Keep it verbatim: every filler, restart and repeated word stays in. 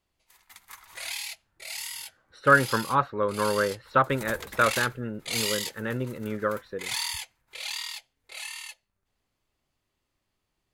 Starting from Oslo, Norway, stopping at Southampton, England, and ending in New York City.